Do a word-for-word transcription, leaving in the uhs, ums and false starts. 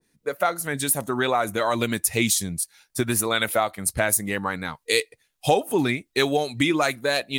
the Falcons fans just have to realize there are limitations to this Atlanta Falcons passing game right now. It, hopefully, it won't be like that, you